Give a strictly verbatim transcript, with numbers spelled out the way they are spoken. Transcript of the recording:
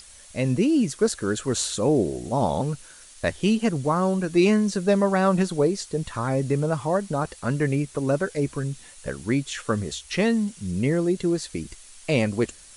and these whiskers were so long that he had wound the ends of them around his waist and tied them in a hard knot underneath the leather apron that reached from his chin nearly to his feet, and which